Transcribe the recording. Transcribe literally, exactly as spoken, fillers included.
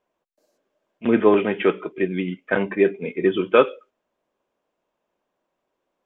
Мы должны четко предвидеть конкретный результат.